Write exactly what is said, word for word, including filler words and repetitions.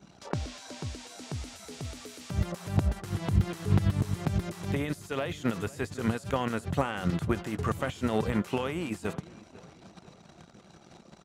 The installation of the system has gone as planned, with the professional employees of